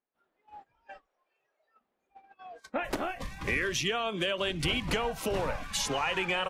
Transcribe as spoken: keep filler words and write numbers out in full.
Here's Young. They'll indeed go for it. Sliding out.